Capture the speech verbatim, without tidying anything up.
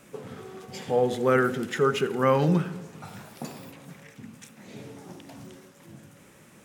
Paul's letter to the church at Rome.